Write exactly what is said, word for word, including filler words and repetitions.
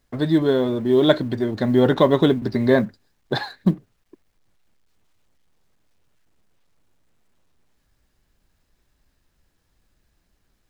فيديو بي- بيقول لك البت... كان بيوريك هو بياكل البتنجان.